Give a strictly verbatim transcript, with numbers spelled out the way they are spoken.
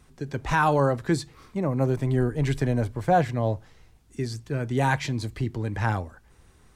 the, the power of, because, you know, another thing you're interested in as a professional is uh, the actions of people in power.